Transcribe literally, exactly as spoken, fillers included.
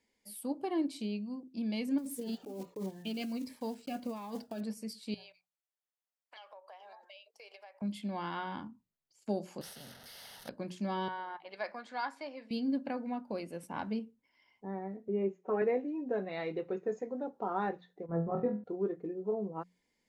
Super antigo e mesmo Que assim fofo, né? ele é muito fofo e atual, tu pode assistir a qualquer momento e ele vai continuar fofo, assim. Vai continuar, ele vai continuar servindo pra alguma coisa, sabe? É, e a história é linda, né? Aí depois tem a segunda parte, que tem mais uma aventura, que eles vão lá.